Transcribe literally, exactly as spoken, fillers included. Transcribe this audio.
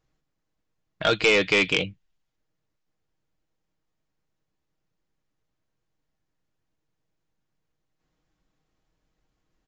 Ok, ok, ok.